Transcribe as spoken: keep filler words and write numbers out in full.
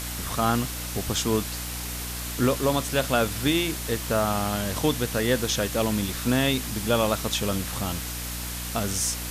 מבחן הוא פשוט לא, לא מצליח להביא את האיכות ואת הידע שהייתה לו מלפני בגלל הלחץ של המבחן. אז